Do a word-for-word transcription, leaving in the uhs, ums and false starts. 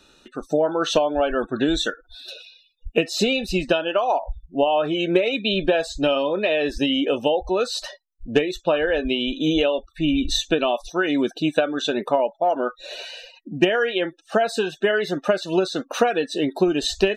performer, songwriter, and producer. It seems he's done it all. While he may be best known as the vocalist, bass player in the E L P spinoff three with Keith Emerson and Carl Palmer, Barry impressive, Barry's impressive list of credits include a stint